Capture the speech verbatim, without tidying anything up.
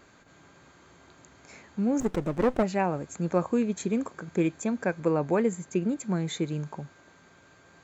музыка добро пожаловать неплохую вечеринку как перед тем как было более застегните мою ширинку